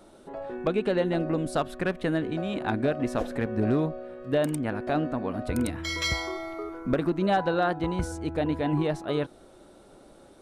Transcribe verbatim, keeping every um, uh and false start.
Bagi kalian yang belum subscribe channel ini, agar di subscribe dulu dan nyalakan tombol loncengnya. Berikut ini adalah jenis ikan-ikan hias air